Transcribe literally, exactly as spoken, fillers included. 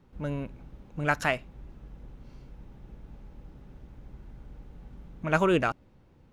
มึงมึงรักใครมึงรักคนอื่นเหรอ